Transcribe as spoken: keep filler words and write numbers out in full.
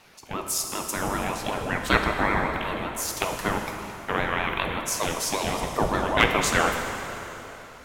It's, it's a real website and it's still cool. It's, it's, it's,